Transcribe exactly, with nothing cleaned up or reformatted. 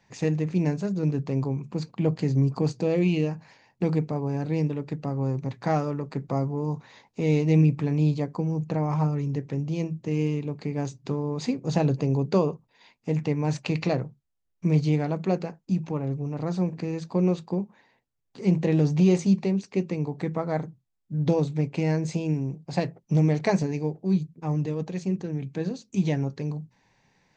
Excel de finanzas donde tengo pues lo que es mi costo de vida, lo que pago de arriendo, lo que pago de mercado, lo que pago eh, de mi planilla como trabajador independiente, lo que gasto, sí, o sea, lo tengo todo. El tema es que, claro, me llega la plata y por alguna razón que desconozco, entre los diez ítems que tengo que pagar, dos me quedan sin, o sea, no me alcanza. Digo, uy, aún debo trescientos mil pesos y ya no tengo